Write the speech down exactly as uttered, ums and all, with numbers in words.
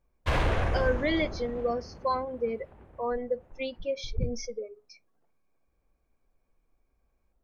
A religion was founded on the freakish incident.